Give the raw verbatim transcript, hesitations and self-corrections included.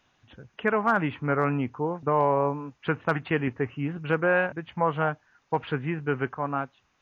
Kierowaliśmy rolników do przedstawicieli tych izb, żeby być może poprzez izby wykonać